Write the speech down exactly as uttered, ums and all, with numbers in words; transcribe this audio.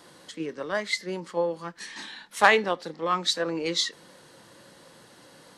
via de livestream volgen. Fijn dat er belangstelling is